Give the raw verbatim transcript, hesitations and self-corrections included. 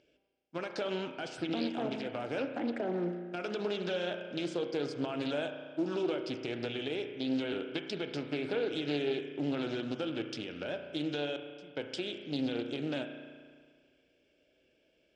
வணக்கம் அஸ்வினி அம்பிகேபாகர். நடந்து முடிந்த நியூ சவுத் வேல்ஸ் மாநில உள்ளூராட்சி தேர்தலிலே நீங்கள் வெற்றி பெற்றிருப்பீர்கள். இது உங்களது முதல் வெற்றி அல்ல. இந்த வெற்றி பற்றி நீங்கள் என்ன